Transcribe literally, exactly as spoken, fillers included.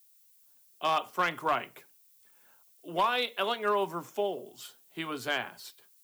Uh, Frank Reich. Why Ehlinger over Foles, he was asked.